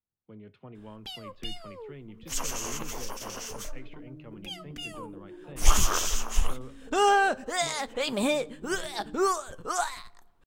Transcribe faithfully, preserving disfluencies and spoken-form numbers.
when you're twenty-one, twenty-two, twenty-three, and you've just got a little bit of extra income and you think you're doing the right thing. So, I'm hit.